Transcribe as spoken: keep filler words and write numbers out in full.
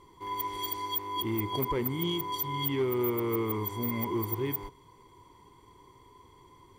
et compagnie qui euh, vont œuvrer pour